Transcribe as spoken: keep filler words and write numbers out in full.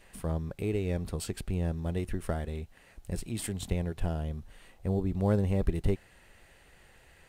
from eight A M till six P M Monday through Friday. That's Eastern Standard Time, and we'll be more than happy to take